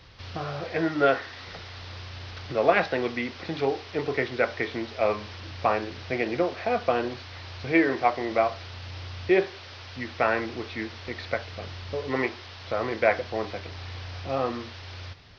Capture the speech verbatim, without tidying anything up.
Uh, and then the the last thing would be potential implications, applications of findings. Again, you don't have findings, so here I'm talking about if you find what you expect to find. So let me sorry, let me back up for one second. Um,